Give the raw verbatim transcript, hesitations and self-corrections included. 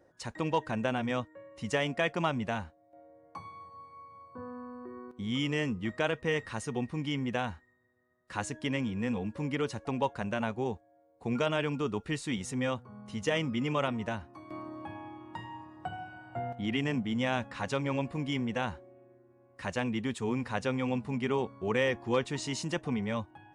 작동법 간단하며 디자인 깔끔합니다. 이 위는 뉴카르페 가습 온풍기입니다. 가습 기능이 있는 온풍기로 작동법 간단하고 공간 활용도 높일 수 있으며 디자인 미니멀합니다. 일 위는 미냐 가정용 온풍기입니다. 가장 리뷰 좋은 가정용 온풍기로 올해 구월 출시 신제품이며